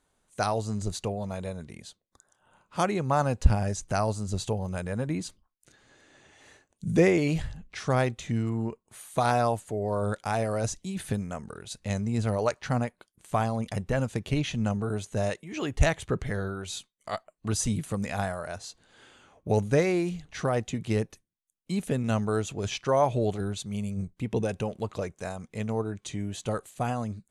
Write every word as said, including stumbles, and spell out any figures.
thousands of stolen identities. How do you monetize thousands of stolen identities? They tried to file for I R S E F I N numbers, and these are electronic filing identification numbers that usually tax preparers receive from the I R S. Well, they tried to get E F I N numbers with straw holders, meaning people that don't look like them, in order to start filing